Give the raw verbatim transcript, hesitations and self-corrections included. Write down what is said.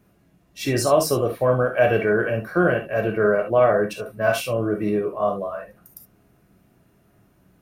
She is also the former editor and current editor-at-large of National Review Online.